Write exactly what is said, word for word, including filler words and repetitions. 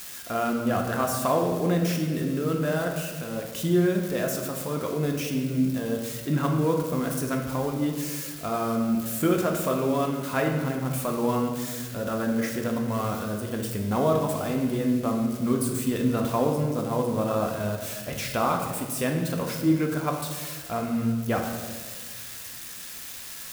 Ähm, ja, der H S V unentschieden in Nürnberg, äh, Kiel, der erste Verfolger, unentschieden äh, in Hamburg beim F C Sankt Pauli, ähm, Fürth hat verloren, Heidenheim hat verloren, äh, da werden wir später nochmal äh, sicherlich genauer drauf eingehen, beim null zu vier in Sandhausen. Sandhausen war da äh, echt stark, effizient, hat auch Spielglück gehabt. Ähm, ja.